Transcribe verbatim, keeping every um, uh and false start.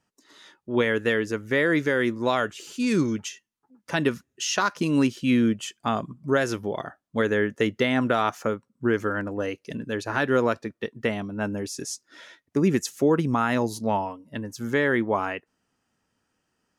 where there's a very, very large, huge, kind of shockingly huge um, reservoir where they they dammed off a river and a lake, and there's a hydroelectric d- dam, and then there's this, I believe it's forty miles long, and it's very wide.